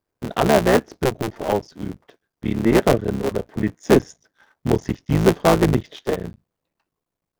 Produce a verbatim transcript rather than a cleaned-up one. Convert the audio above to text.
ein Allerweltsberuf ausübt, wie Lehrerin oder Polizist, muss sich diese Frage nicht stellen.